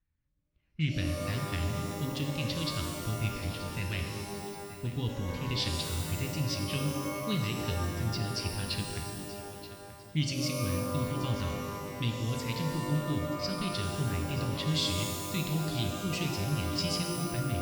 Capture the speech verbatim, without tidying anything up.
日本、南韩、欧洲电车厂都被排除在外，不过补贴的审查还在进行中，未来可能增加其他车款。日经新闻共同报道，美国财政部公布，消费者购买电动车时，最多可以户税减免七千五百美